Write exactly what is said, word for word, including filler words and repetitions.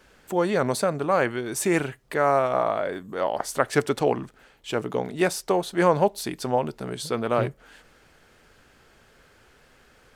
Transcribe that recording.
få igen och sända live cirka ja, strax efter tolv kör vi igång. Gästa oss, vi har en hot seat som vanligt när vi sänder live. Mm.